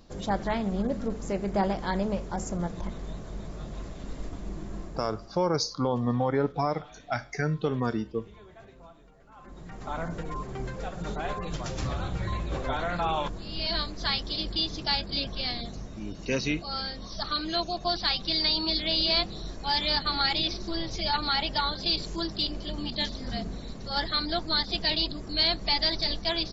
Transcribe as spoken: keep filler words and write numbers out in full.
छात्राएं नियमित रूप से विद्यालय आने में असमर्थ हैं। Forest Lawn Memorial Park accanto al marito. ये हम साइकिल की शिकायत लेके आए हैं। कैसी? और हम लोगों को साइकिल नहीं मिल रही है और हमारे स्कूल से हमारे गांव से स्कूल तीन किलोमीटर दूर है और हम लोग वहाँ से कड़ी धूप में पैदल चलकर